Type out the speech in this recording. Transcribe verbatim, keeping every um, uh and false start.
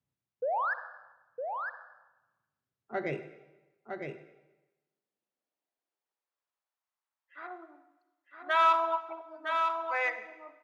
Ok, ok. No, no,